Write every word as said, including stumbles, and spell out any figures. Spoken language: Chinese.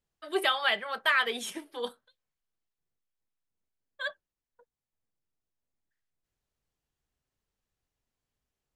不想买这么大的衣服。